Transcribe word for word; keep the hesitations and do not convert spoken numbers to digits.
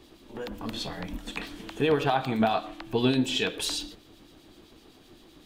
I'm sorry. Today we're talking about balloon ships.